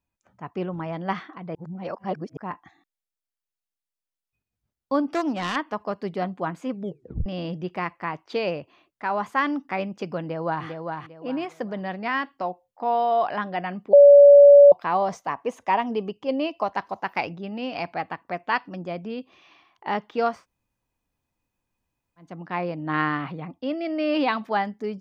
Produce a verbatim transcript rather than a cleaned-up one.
Tapi lumayanlah ada yang suka. Untungnya toko tujuan Puan sih nih di K K C, kawasan Kain Cigondewa. Dewa. Ini sebenarnya toko langganan Puan kaos, tapi sekarang dibikin nih kotak-kotak kayak gini, eh petak-petak menjadi uh, kios macam kain. Nah, yang ini nih yang Puan tuju